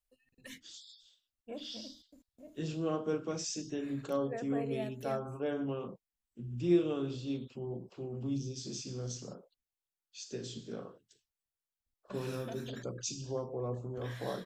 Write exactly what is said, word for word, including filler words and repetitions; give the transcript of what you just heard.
Et je me rappelle pas si c'était Lucas ou Tu vas Théo, pas aller mais il t'a après. vraiment dérangé pour, pour briser ce silence-là. C'était super. Quand on a entendu ta petite voix pour la première fois,